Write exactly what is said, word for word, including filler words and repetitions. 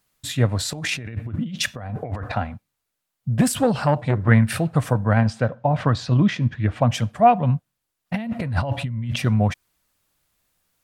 you have associated with each brand over time. This will help your brain filter for brands that offer a solution to your functional problem and can help you meet your emotional